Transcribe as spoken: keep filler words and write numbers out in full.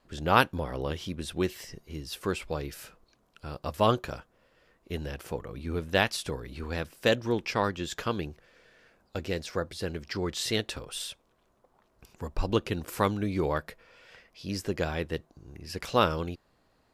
was not Marla. He was with his first wife, uh, Ivanka, in that photo. You have that story. You have federal charges coming against Representative George Santos, Republican from New York. He's the guy that, he's a clown. He,